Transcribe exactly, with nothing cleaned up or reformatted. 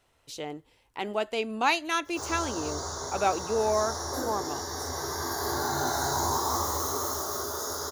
and what they might not be telling you about your hormones.